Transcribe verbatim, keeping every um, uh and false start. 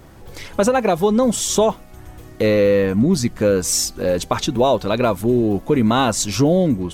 Mas ela gravou não só é, músicas é, de partido alto, ela gravou corimás, jongos,